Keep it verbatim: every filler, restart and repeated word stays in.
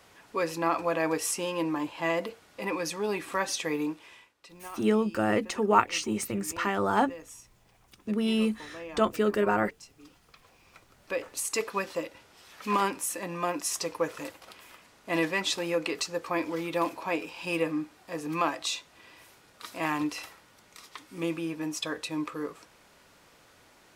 was not what I was seeing in my head, and it was really frustrating to not feel good to watch these things pile up. We don't feel good about our... But stick with it. Months and months stick with it. And eventually you'll get to the point where you don't quite hate them as much. And maybe even start to improve.